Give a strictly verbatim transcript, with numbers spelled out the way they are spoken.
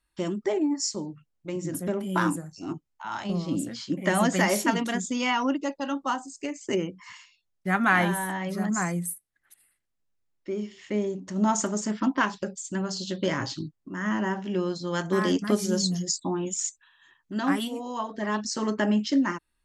que é um terço, Com benzido pelo certeza, papo. Ai, com gente. Então, certeza, essa, bem essa chique. lembrancinha é a única que eu não posso esquecer. Jamais, Ai, mas jamais. perfeito. Nossa, você é fantástica com esse negócio de viagem. Maravilhoso. Ah, Adorei todas as imagina. sugestões. Não Aí, vou alterar absolutamente nada.